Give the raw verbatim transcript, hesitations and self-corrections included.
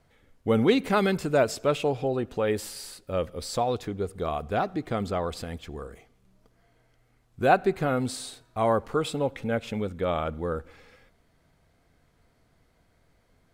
When we come into that special holy place of, of solitude with God, that becomes our sanctuary. That becomes our personal connection with God, where